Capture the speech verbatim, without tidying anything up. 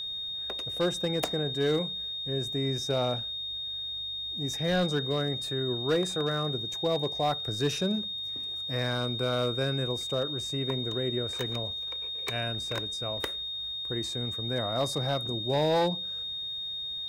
The first thing it's going to do is these, uh, these hands are going to race around to the twelve o'clock position, and uh, then it'll start receiving the radio signal and set itself pretty soon from there. I also have the wall